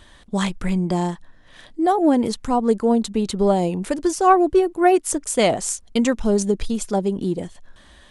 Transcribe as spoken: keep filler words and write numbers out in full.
Why, Brenda, no one is probably going to be to blame, for the bazaar will be a great success, interposed the peace-loving Edith.